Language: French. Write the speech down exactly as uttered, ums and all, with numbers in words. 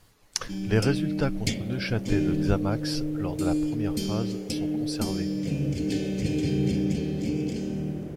Les résultats contre Neuchâtel Xamax lors de la première phase sont conservés.